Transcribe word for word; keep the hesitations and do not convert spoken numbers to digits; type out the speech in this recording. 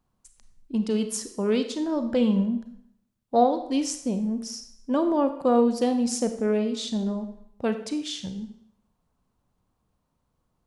into its original being, all these things no more cause any separation or partition.